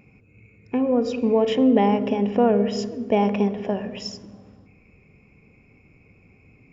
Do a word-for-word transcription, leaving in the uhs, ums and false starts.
I was watching back and forth, back and forth.